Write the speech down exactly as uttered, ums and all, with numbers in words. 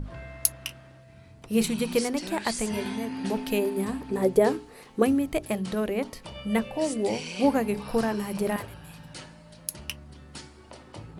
Gĩcunjĩ kĩnene kĩa ateng'eri mo Kenya na nja maimĩte Eldoret na koguo gũgagĩkũra na njĩra nene.